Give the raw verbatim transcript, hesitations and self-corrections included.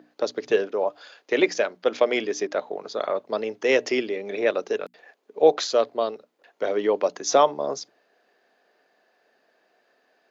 perspektiv då. Till exempel familjesituation och så här, att man inte är tillgänglig hela tiden. Också att man behöver jobba tillsammans.